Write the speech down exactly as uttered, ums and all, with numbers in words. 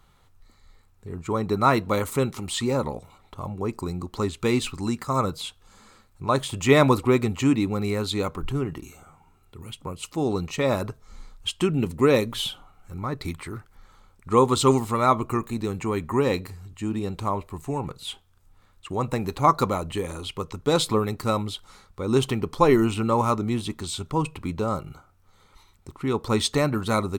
They're joined tonight by a friend from Seattle, Tom Wakeling, who plays bass with Lee Konitz and likes to jam with Greg and Judy when he has the opportunity. The restaurant's full, and Chad, a student of Greg's and my teacher, drove us over from Albuquerque to enjoy Greg, Judy, and Tom's performance. It's one thing to talk about jazz, but the best learning comes by listening to players who know how the music is supposed to be done. The trio plays standards out of the